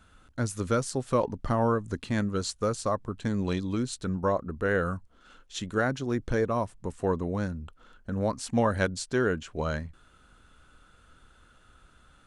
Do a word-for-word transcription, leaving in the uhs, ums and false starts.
As the vessel felt the power of the canvas thus opportunely loosed and brought to bear, she gradually paid off before the wind, and once more had steerage way.